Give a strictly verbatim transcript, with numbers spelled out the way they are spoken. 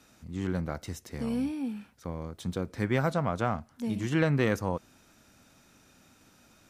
뉴질랜드 아티스트예요. 네. 그래서 진짜 데뷔하자마자 네. 이 뉴질랜드에서